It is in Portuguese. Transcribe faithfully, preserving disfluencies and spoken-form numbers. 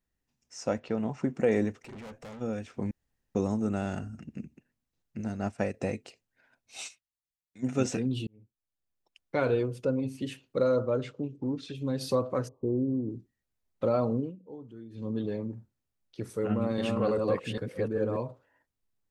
Só que eu não fui pra ele, porque eu já tava, tipo, me pulando na, na, na Faetec. E você? Entendi. Cara, eu também fiz para vários concursos, mas só passei para um ou dois, não me lembro, que foi uma Ah, escola técnica federal.